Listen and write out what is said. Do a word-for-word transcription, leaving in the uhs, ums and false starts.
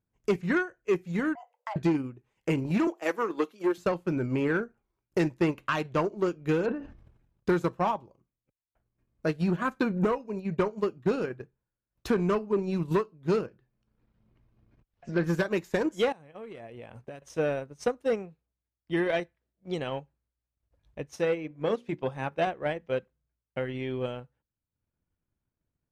If you're if you're a dude and you don't ever look at yourself in the mirror and think, I don't look good, there's a problem. Like, you have to know when you don't look good to know when you look good. Does that make sense? Yeah. Oh, yeah, yeah. That's uh, that's something you're, I, you know, I'd say most people have that, right? But are you, uh,